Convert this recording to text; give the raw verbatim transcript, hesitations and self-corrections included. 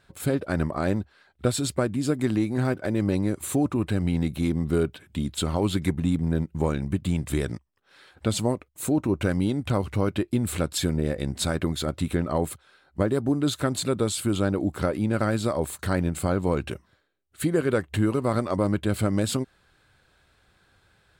fällt einem ein, dass es bei dieser Gelegenheit eine Menge Fototermine geben wird, die zu Hause gebliebenen wollen bedient werden. Das Wort Fototermin taucht heute inflationär in Zeitungsartikeln auf, weil der Bundeskanzler das für seine Ukraine-Reise auf keinen Fall wollte. Viele Redakteure waren aber mit der Vermessung